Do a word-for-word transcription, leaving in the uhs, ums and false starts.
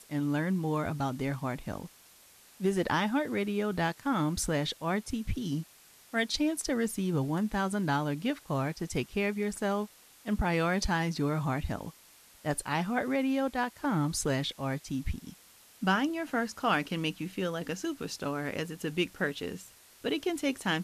and learn more about their heart health. Visit iHeartRadio.com slash RTP for a chance to receive a one thousand dollars gift card to take care of yourself and prioritize your heart health. That's iHeartRadio.com slash RTP. Buying your first car can make you feel like a superstar as it's a big purchase, but it can take time